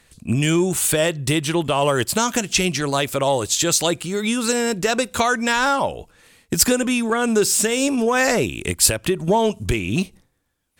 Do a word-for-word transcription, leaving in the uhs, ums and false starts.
new Fed digital dollar. It's not going to change your life at all. It's just like you're using a debit card now. It's going to be run the same way, except it won't be.